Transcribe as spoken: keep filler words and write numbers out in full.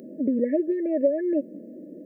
ढिलाइ गर्ने रणनीति